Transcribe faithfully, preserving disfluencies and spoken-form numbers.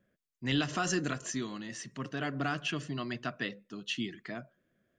Nella fase drazione si porterà il braccio fino a metà petto, circa.